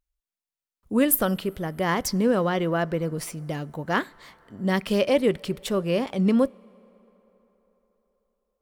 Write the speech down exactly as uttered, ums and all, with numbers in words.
Wilson Kiplagat niwe wari wa mbere gucinda ngoga, nake Eliud Kipchoge ni